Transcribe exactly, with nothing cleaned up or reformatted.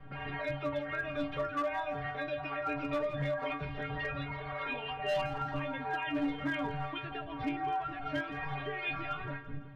And the momentum is turned around, and the Diamonds in the road here on the Truth Challenge. Two on one. Simon, Simon's crew with the double team move on the Truth. Streaming young.